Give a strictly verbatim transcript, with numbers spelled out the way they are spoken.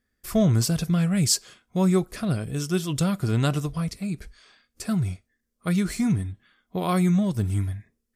form is that of my race, while your colour is a little darker than that of the white ape. Tell me, are you human, or are you more than human?"